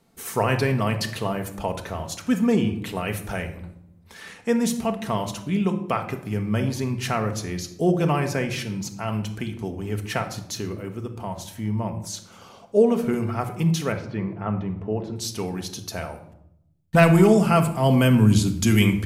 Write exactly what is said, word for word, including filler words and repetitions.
Friday Night Clive podcast with me, Clive Payne. In this podcast, we look back at the amazing charities, organisations and people we have chatted to over the past few months, all of whom have interesting and important stories to tell. Now, we all have our memories of doing